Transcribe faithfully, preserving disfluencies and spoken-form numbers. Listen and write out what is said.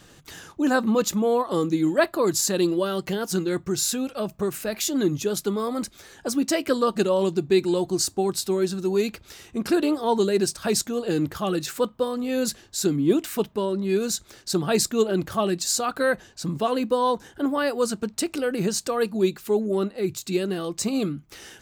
We'll have much more on the record-setting Wildcats and their pursuit of perfection in just a moment, as we take a look at all of the big local sports stories of the week, including all the latest high school and college football news, some youth football news, some high school and college soccer, some volleyball, and why it was a particularly historic week for one H D N L team.